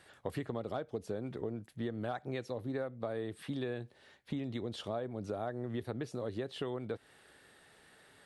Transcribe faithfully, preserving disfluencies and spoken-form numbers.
auf vier Komma drei Prozent. Und wir merken jetzt auch wieder bei viele, vielen, die uns schreiben und sagen, wir vermissen euch jetzt schon.